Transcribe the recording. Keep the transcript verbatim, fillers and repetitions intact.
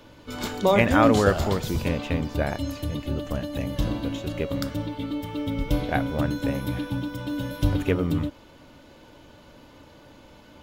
And outerwear, of course, we can't change that into the plant thing, so let's just give him that one thing. Let's give him